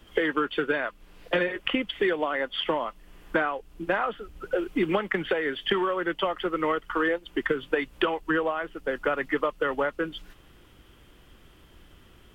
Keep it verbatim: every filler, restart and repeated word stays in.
favor to them. And it keeps the alliance strong. Now, now one can say it's too early to talk to the North Koreans because they don't realize that they've got to give up their weapons.